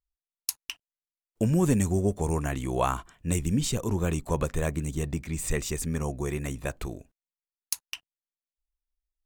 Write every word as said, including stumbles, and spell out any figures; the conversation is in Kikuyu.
Umuthi nĩ gũgũkorwo na riũa na ithimi cia ũrugarĩ kwambatĩra nginyagia degree Celsius mĩrongo ĩrĩ na ithatũ.